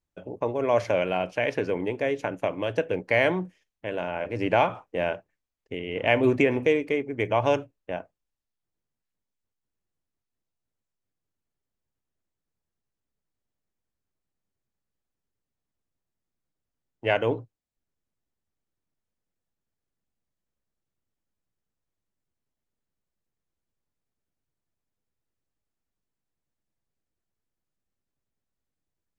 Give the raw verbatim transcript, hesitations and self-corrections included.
cũng không có lo sợ là sẽ sử dụng những cái sản phẩm ờ, chất lượng kém hay là cái gì đó. Dạ. Thì em ưu tiên cái cái cái việc đó hơn. Dạ. Dạ đúng.